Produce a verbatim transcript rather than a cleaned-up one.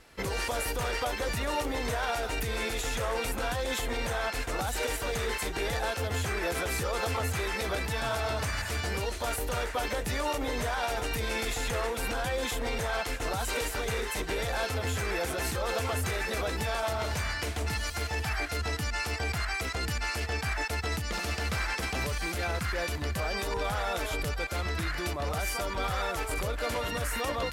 Ну постой, погоди у меня, ты еще узнаешь меня. Лаской своей тебе отомщу я за все до последнего дня. Ну постой, погоди у меня, ты еще узнаешь меня. Лаской своей тебе отомщу я за все до последнего дня. Опять не поняла, что-то там придумала сама. Сколько можно снова